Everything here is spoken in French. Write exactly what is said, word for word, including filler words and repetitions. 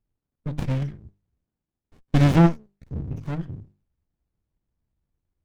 Ok. Et les gens. Ouais.